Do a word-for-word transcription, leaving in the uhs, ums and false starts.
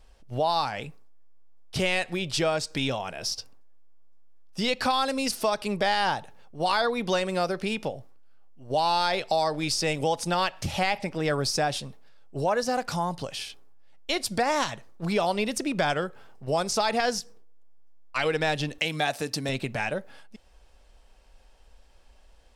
Why can't we just be honest? The economy's fucking bad. Why are we blaming other people? Why are we saying, well, it's not technically a recession? What does that accomplish? It's bad. We all need it to be better. One side has, I would imagine, a method to make it better.